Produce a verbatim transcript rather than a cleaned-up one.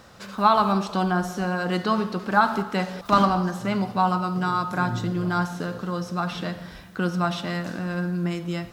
Hvala vam što nas redovito pratite, hvala vam na svemu, hvala vam na praćenju nas kroz vaše, kroz vaše medije.